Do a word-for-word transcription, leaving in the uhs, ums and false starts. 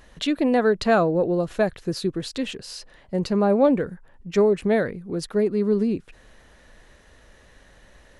But you can never tell what will affect the superstitious, and to my wonder, George Merry was greatly relieved.